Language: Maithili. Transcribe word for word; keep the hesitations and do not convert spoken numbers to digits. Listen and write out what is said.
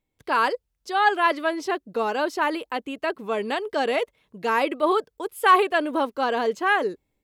काल चोल राजवंशक गौरवशाली अतीतक वर्णन करैत गाइड बहुत उत्साहित अनुभव क’ रहल छल।